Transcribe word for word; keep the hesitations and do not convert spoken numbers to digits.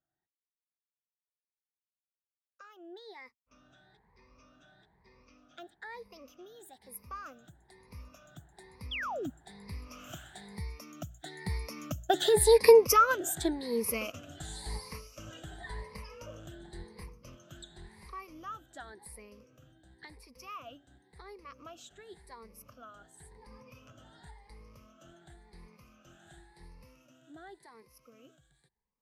I'm Mia. And I think music is fun. Because you can dance to music. I love dancing. And today, I'm at my street dance class. My dance group